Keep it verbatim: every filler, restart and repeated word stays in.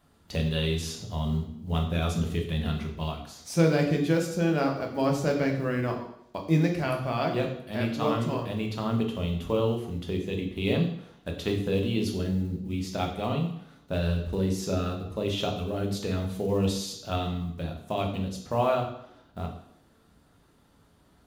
ten days on one thousand to fifteen hundred bikes. So they can just turn up at MyState Bank Arena in the car park? Yep, anytime, anytime between twelve and two thirty p.m. At two thirty is when we start going. The police uh, the police shut the roads down for us um, about five minutes prior. Uh,